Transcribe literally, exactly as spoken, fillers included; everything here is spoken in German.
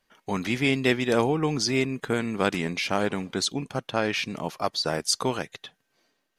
Und wie wir in der Wiederholung sehen können, war die Entscheidung des Unparteiischen auf Abseits korrekt.